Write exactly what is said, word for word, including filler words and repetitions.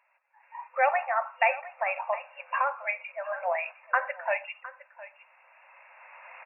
Growing up, Baker played hockey in Park Ridge, Illinois, under coach under coach